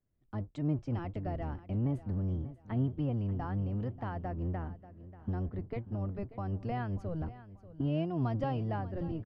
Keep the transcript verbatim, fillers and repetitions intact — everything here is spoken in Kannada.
ಅಚ್ಚುಮೆಚ್ಚಿನ ಆಟಗಾರ M S Dhoni I P L ನಿಂದ ನಿವೃತ್ತ ಆದಾಗಿಂದ ನಂಗೆ ಕ್ರಿಕೆಟ್ ನೋಡ್ಬೇಕು ಅಂತಲೇ ಅನ್ಸೋಲ್ಲ. ಏನು ಮಜಾ ಇಲ್ಲ ಅದರಲ್ಲಿ.